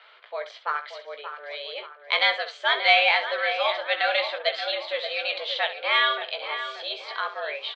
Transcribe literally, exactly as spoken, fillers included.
reports Fox forty-three. And as of Sunday, as the result of a notice from the Teamsters Union to shut down, it has ceased operation.